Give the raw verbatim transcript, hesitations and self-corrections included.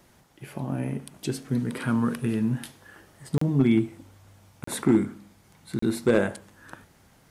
If I just bring the camera in, it's normally a screw, so just there.